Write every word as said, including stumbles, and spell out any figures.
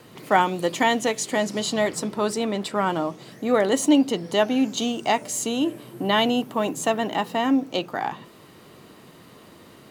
From the TransX Transmission Art Symposium in Toronto, you are listening to W G X C ninety point seven F M, A C R A.